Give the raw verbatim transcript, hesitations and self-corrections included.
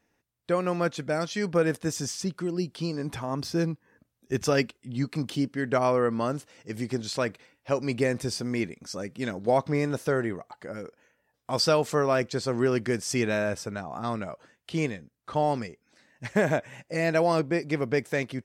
don't know much about you, but if this is secretly Kenan Thompson, it's like you can keep your dollar a month if you can just like help me get into some meetings. Like, you know, walk me into thirty Rock. Uh, I'll sell for like just a really good seat at S N L. I don't know. Kenan, call me. And I want to give a big thank you